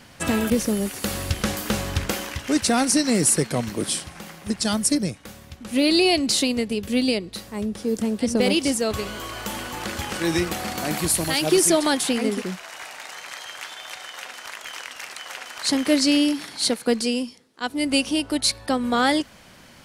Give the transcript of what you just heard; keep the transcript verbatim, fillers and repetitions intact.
Thank you so much. कोई chance ही नहीं इससे कम, कुछ कोई चांस ही नहीं। Brilliant, Srinidhi, brilliant. Thank you, thank you and so very much. Very deserving. Srinidhi, thank you so much. Thank you so much, Srinidhi. Shankar ji, शफकत जी, आपने देखी कुछ कमाल